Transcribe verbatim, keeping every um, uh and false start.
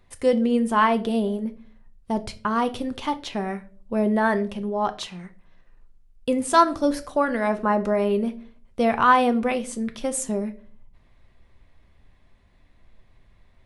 Good means I gain, that I can catch her where none can watch her. In some close corner of my brain, there I embrace and kiss her,